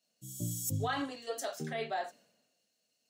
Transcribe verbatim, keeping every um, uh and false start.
one million subscribers.